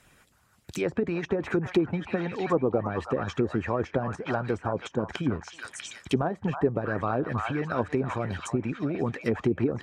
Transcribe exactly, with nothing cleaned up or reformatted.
Die S P D stellt künftig nicht mehr den Oberbürgermeister in Schleswig-Holsteins Landeshauptstadt Kiel. Die meisten Stimmen bei der Wahl entfielen auf den von C D U und F D P und